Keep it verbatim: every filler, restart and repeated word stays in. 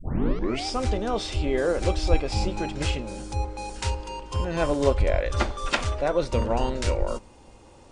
There's something else here. It looks like a secret mission. I'm gonna have a look at it. That was the wrong door.